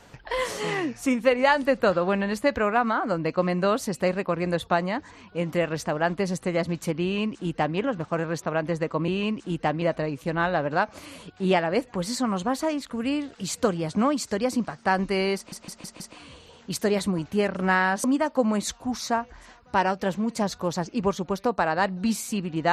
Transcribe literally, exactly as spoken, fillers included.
Sinceridad ante todo. Bueno, en este programa, donde comen dos, estáis recorriendo España entre restaurantes estrellas Michelin y también los mejores restaurantes de comín y también la tradicional, la verdad. Y a la vez, pues eso, nos vas a descubrir historias, ¿no? Historias impactantes, historias muy tiernas, comida como excusa para otras muchas cosas y, por supuesto, para dar visibilidad